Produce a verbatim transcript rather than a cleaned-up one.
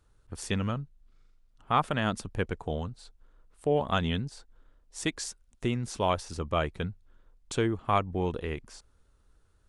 of cinnamon, half an ounce of peppercorns, four onions, six thin slices of bacon, two hard-boiled eggs.